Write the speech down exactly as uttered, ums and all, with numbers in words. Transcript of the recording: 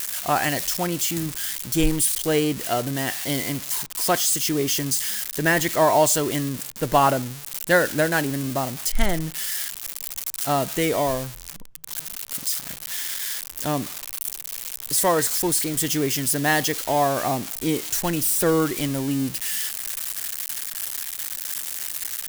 Uh, and at twenty-two games played uh, the ma- in, in clutch situations, the Magic are also in the bottom. They're they're not even in the bottom ten. Uh, they are. Um, as far as close game situations, the Magic are um, twenty-third in the league.